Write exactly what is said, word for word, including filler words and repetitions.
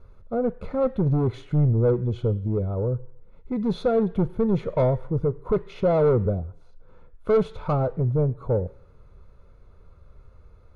On account of the extreme lateness of the hour, he decided to finish off with a quick shower bath, first hot and then cold.